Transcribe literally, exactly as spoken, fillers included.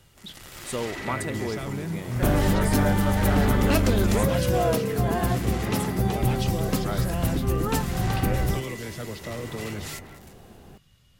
So my takeaway from this game. Todo lo que les ha costado, todo les